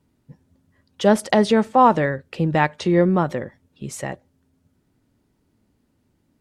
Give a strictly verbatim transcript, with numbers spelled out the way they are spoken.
"Just as your father came back to your mother," he said.